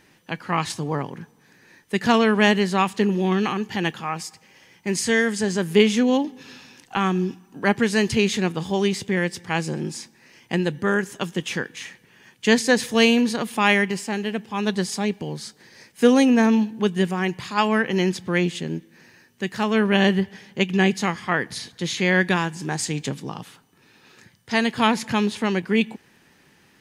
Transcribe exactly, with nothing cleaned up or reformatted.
across the world. The color red is often worn on Pentecost and serves as a visual um, representation of the Holy Spirit's presence and the birth of the church. Just as flames of fire descended upon the disciples, filling them with divine power and inspiration, the color red ignites our hearts to share God's message of love. Pentecost comes from a Greek